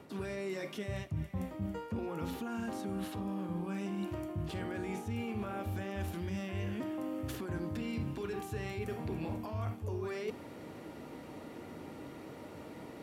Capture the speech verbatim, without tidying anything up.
way I can't. I wanna fly too far away. Can't really see my fan from here. For them people that say to put my art away.